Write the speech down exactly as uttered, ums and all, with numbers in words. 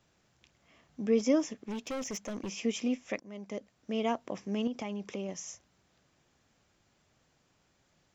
Brazil's retail system is hugely fragmented, made up of many tiny players.